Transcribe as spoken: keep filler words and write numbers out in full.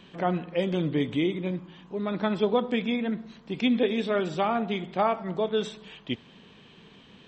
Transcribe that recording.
Man kann Engeln begegnen und man kann so Gott begegnen. Die Kinder Israel sahen die Taten Gottes, die